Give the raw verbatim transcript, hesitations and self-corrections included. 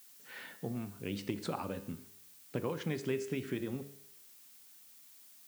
um richtig zu arbeiten. Der Groschen ist letztlich für die